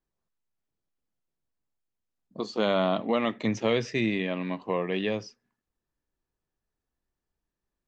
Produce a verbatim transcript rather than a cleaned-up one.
O sea, bueno, quién sabe si a lo mejor ellas,